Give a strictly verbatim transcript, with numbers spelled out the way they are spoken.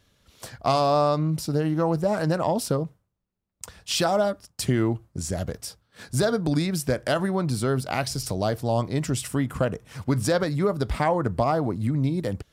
Um, so there you go with that. And then also, shout out to Zebit. Zebit believes that everyone deserves access to lifelong interest-free credit. With Zebit, you have the power to buy what you need and